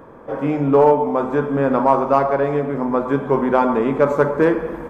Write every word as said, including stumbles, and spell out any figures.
तीन लोग मस्जिद में नमाज अदा करेंगे क्योंकि हम मस्जिद को वीरान नहीं कर सकते।